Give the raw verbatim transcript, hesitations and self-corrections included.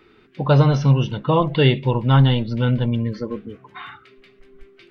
Pokazane są różne kąty i porównania ich względem innych zawodników.